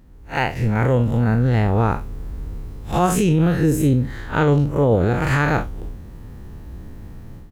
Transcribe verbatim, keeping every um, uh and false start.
แตะถึงอารมณ์ตรงนั้นแล้วอะเพราะซีนนี้มันคือซีนอารมณ์โกรธแล้วปะทะกับ